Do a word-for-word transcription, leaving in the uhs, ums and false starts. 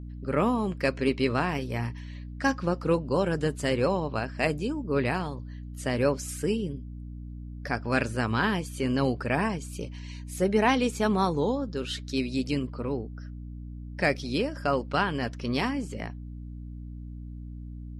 громко припевая, как вокруг города Царева ходил-гулял царев сын, как в Арзамасе на Украсе собирались молодушки в един круг, как ехал пан от князя